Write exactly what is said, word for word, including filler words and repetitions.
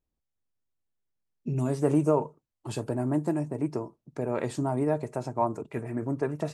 No es delito, o sea, penalmente no es delito, pero es una vida que estás acabando, que desde mi punto de vista